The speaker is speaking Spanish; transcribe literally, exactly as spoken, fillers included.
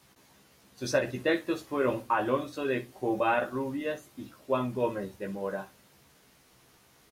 Sus arquitectos fueron Alonso de Covarrubias y Juan Gómez de Mora.